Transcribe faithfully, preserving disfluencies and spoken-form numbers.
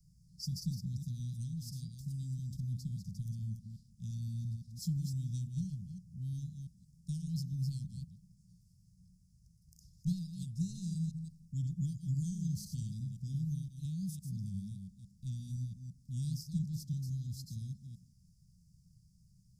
sixteenth birthday, and I was like twenty-one, twenty-two at the time, and she wanted me there. Oh, well, that wasn't going to happen. But I did, we went roller skating, believe it or not, after that, and yes, people still roller skate.